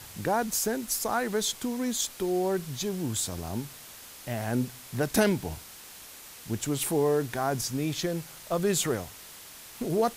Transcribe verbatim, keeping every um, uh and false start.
God sent Cyrus to restore Jerusalem and the temple, which was for God's nation of Israel. What